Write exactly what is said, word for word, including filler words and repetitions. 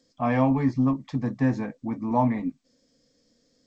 I always look to the desert with longing.